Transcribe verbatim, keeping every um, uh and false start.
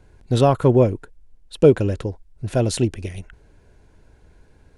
Nazarka woke, spoke a little, and fell asleep again.